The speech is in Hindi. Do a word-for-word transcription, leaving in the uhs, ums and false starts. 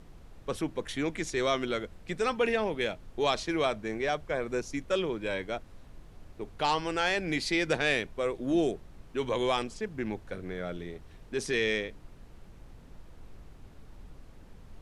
पशु पक्षियों की सेवा में लगा, कितना बढ़िया हो गया। वो आशीर्वाद देंगे, आपका हृदय शीतल हो जाएगा। तो कामनाएं निषेध हैं, पर वो जो भगवान से विमुख करने वाली है। जैसे